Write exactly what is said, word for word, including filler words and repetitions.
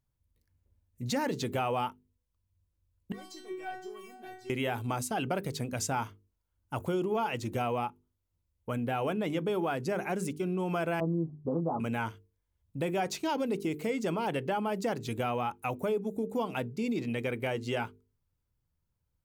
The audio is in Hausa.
Jihar Jigawa ɗaya ce daga jihohin Najeriya masu albarkacin ƙasa. Akwai ruwa a Jigawa, wanda wannan ya baiwa jihar arzikin noman rani da damuna. Daga cikin abin da ke kai jama'a da dama jihar Jigawa akwai bukukuwan addini da na gargajiya.